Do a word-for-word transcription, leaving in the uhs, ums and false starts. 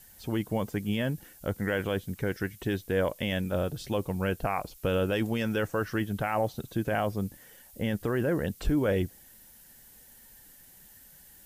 this week once again. Uh, congratulations to Coach Richard Tisdale and uh, the Slocum Red Tops. But uh, they win their first region title since two thousand three. They were in two A.